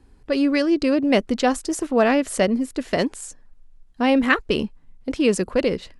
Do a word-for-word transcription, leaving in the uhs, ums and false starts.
But you really do admit the justice of what I have said in his defense? I am happy, and he is acquitted.